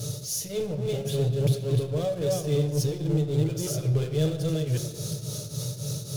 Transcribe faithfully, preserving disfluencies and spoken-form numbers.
Seimo posėdžiams vadovauja Seimo pirmininkas arba vienas iš